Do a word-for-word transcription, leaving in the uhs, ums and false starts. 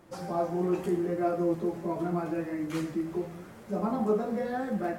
पास बोलो इसके लेगा तो तो प्रॉब्लम आ जाएगा इंडियन टीम को। ज़माना बदल गया है,